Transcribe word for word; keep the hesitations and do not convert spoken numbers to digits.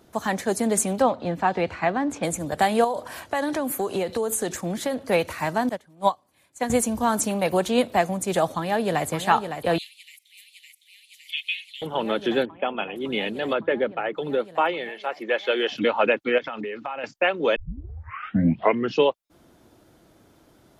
阿富汗撤军的行动引发对台湾前景的担忧，拜登政府也多次重申对台湾的承诺。详细情况，请美国之音白宫记者黄耀义来介绍。总统呢执政刚满了一年，那么这个白宫的发言人沙奇在十二月十六号在推特上连发了三文，嗯，我们说